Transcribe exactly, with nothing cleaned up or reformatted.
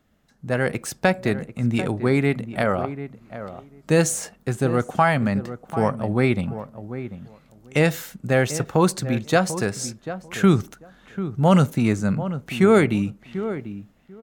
that are expected in the awaited era. This is the requirement for awaiting. If there's supposed to be justice, truth, monotheism, purity,